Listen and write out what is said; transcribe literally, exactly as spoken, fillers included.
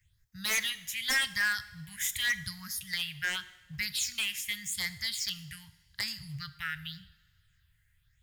ꯃꯦꯔꯨꯠ ꯖꯤꯂꯥꯗ booster dose ꯂꯩꯕ vaccination ꯁꯦꯟꯇꯔꯁꯤꯡꯗꯨ ꯑꯩ ꯎꯕ ꯄꯥꯝꯃꯤ꯫